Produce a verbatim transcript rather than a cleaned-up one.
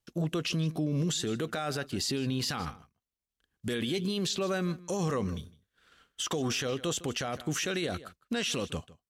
útočníků musil dokázati silný sám. Byl jedním slovem ohromný. Zkoušel to zpočátku všelijak, nešlo to.